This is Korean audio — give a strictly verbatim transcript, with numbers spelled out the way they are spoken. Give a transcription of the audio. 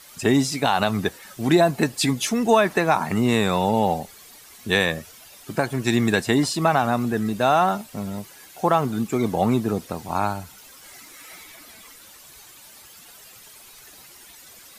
제이 씨가 안 하면 돼. 우리한테 지금 충고할 때가 아니에요. 예. 부탁 좀 드립니다. 제이 씨만 안 하면 됩니다. 어, 코랑 눈 쪽에 멍이 들었다고. 아.